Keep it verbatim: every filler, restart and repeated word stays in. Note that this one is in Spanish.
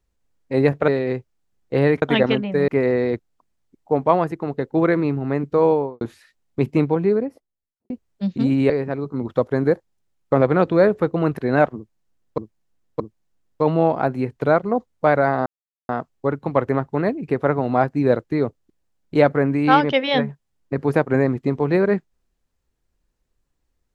Ella es, pra- eh, es el Ay, qué lindo. prácticamente que, como, vamos a decir, como que cubre mis momentos, mis tiempos libres, Ujú. y es algo que me gustó aprender. Cuando apenas lo tuve fue como entrenarlo, cómo adiestrarlo para poder compartir más con él y que fuera como más divertido. Y aprendí, Ah, me qué bien. puse, me puse a aprender en mis tiempos libres